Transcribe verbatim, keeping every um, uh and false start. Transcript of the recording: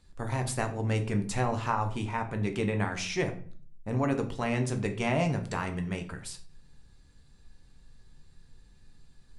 Perhaps that will make him tell how he happened to get in our ship, and what are the plans of the gang of diamond makers.